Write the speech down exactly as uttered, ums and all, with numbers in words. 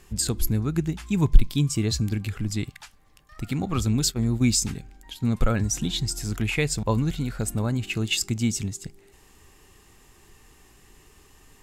собственные выгоды и вопреки интересам других людей. Таким образом, мы с вами выяснили, что направленность личности заключается во внутренних основаниях человеческой деятельности.